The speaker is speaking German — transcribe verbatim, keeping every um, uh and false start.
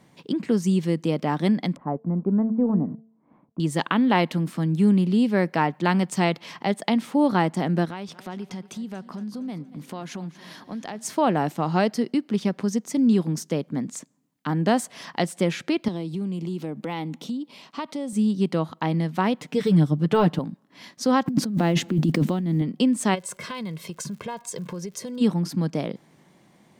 inklusive der darin enthaltenen Dimensionen. Diese Anleitung von Unilever galt lange Zeit als ein Vorreiter im Bereich qualitativer Konsumentenforschung und als Vorläufer heute üblicher Positionierungsstatements. Anders als der spätere Unilever Brand Key hatte sie jedoch eine weit geringere Bedeutung. So hatten zum Beispiel die gewonnenen Insights keinen fixen Platz im Positionierungsmodell.